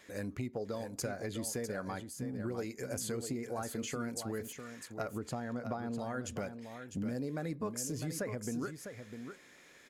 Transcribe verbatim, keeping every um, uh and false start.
And people don't, people uh, as you say there, Mike, say there, really Mike, associate really life insurance life with, insurance with uh, retirement uh, by and large. But large, many, many books, many, as you say, have been written.